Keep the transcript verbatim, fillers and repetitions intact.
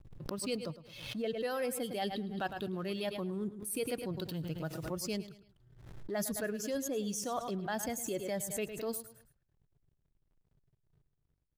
por ciento. Y el peor es el de alto impacto en Morelia con un siete punto treinta y cuatro por ciento. La supervisión se hizo en base a siete aspectos